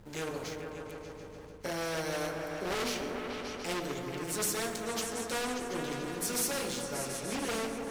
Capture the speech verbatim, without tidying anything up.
euros. Uh, hoje, em dois mil e dezassete, nós votamos, em dois mil e dezasseis, dá-nos uma ideia,